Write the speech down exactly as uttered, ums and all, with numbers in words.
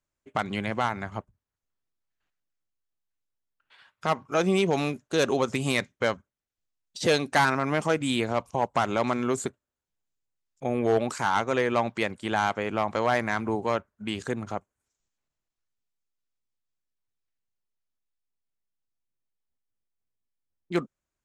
ปั่นอยู่ในบ้านนะครับครับแล้วทีนี้ผมเกิดอุบัติเหตุแบบเชิงกรานมันไม่ค่อยดีครับพอปั่นแล้วมันรู้สึกวงวงขาก็เลยลองเปลี่ยนกีฬาไปลองไปว่ายน้ำดูก็ดีขึ้นครับหยุด